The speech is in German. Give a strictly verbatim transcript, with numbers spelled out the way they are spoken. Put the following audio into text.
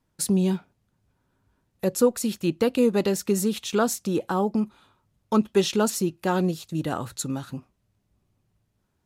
aus mir. Er zog sich die Decke über das Gesicht, schloss die Augen und beschloss, sie gar nicht wieder aufzumachen.